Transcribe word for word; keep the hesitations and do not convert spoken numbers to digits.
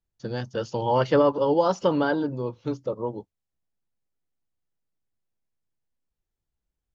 سمعت اصلا هو شباب، هو اصلا مقلد من مستر روبو.